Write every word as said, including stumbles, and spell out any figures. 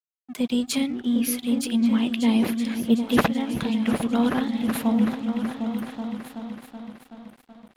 The region is rich in wildlife with different kind of flora and fauna.